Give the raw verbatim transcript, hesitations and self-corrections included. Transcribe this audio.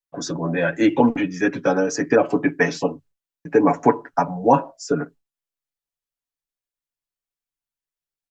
au secondaire. Et comme je disais tout à l'heure, c'était la faute de personne. C'était ma faute à moi seul.